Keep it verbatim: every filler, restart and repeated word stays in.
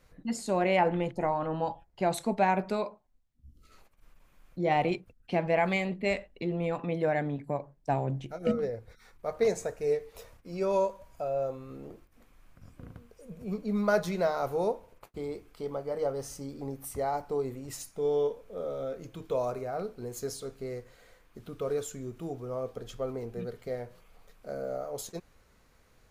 Professore al metronomo, che ho scoperto ieri che è veramente il mio migliore amico da oggi. Ah, davvero. Ma pensa che io ehm, i- immaginavo che, che magari avessi iniziato e visto eh, i tutorial, nel senso che i tutorial su YouTube, no? Principalmente perché eh, ho sentito